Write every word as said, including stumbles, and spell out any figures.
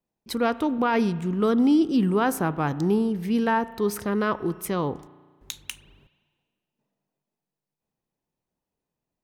ìtura tó gbayì jùlọ ní ìlú Àsàbà ní Villa Toscana Hotel.